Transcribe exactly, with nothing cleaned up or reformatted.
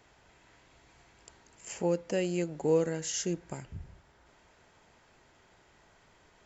фото егора шипа